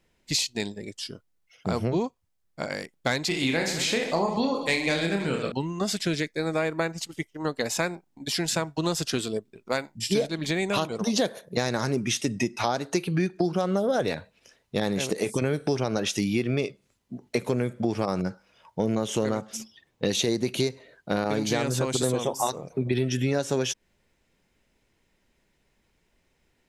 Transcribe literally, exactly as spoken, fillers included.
kişinin eline geçiyor. Hı Yani hı. bu e, bence iğrenç bir şey ama bu engellenemiyor da. Bunu nasıl çözeceklerine dair ben hiçbir fikrim yok. Yani sen düşünsen bu nasıl çözülebilir? Ben Bir çözülebileceğine inanmıyorum. patlayacak. Yani hani işte de- tarihteki büyük buhranlar var ya. Yani işte Evet. ekonomik buhranlar, işte yirmi ekonomik buhranı. Ondan sonra Evet. e, şeydeki e, Birinci Dünya yanlış Savaşı hatırlamıyorsam sonrası. Birinci Dünya Savaşı